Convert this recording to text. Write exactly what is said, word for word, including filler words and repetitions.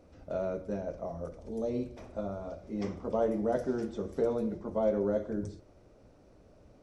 uh, that are late uh, in providing records or failing to provide a records.